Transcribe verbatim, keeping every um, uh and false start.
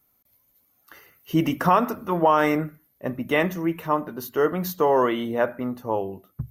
He decanted the wine and began to recount the disturbing story he had been told.